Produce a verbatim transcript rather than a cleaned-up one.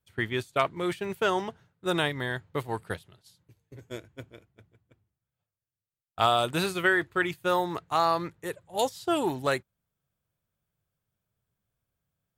His previous stop-motion film, The Nightmare Before Christmas. uh, this is a very pretty film. Um, it also, like,